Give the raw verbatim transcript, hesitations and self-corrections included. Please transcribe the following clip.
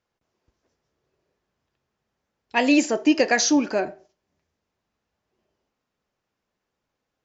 алиса ты какашулька